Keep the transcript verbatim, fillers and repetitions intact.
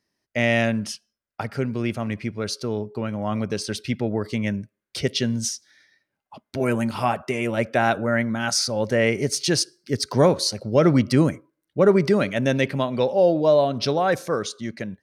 And I couldn't believe how many people are still going along with this. There's people working in kitchens, a boiling hot day like that, wearing masks all day. It's just, it's gross. Like, what are we doing? What are we doing? And then they come out and go, oh, well, on July first, you can